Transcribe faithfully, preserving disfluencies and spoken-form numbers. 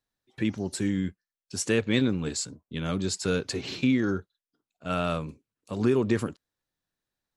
people to to step in and listen, you know, just to to hear um, a little different